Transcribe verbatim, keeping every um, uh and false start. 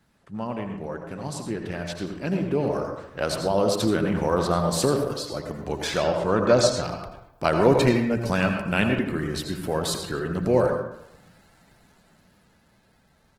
The mounting board can also be attached to any door as well as to any horizontal surface like a bookshelf or a desktop by rotating the clamp ninety degrees before securing the board.